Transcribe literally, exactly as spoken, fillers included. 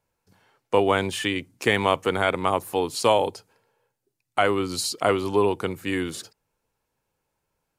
But when she came up and had a mouthful of salt, I was I was a little confused.